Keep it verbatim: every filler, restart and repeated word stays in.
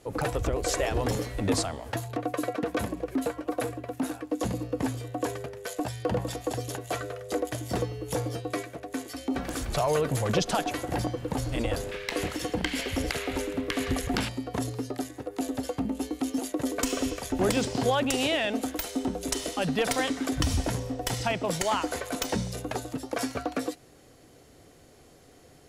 We'll cut the throat, stab them, and disarm them. That's all we're looking for. Just touch them. And in. We're just plugging in a different type of block.